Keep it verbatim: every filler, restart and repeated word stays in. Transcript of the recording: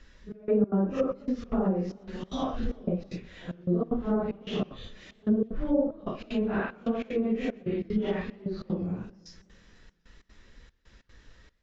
They are dropped in spies and hot potato and long hard shot, and the poor cock came back fluttering and trembling to Jack and his comrades.